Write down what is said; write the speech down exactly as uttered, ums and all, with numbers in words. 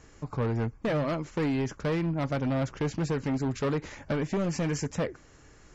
I'll call it. Yeah, alright, three years clean. I've had a nice Christmas. Everything's all jolly. Um, if you want to send us a text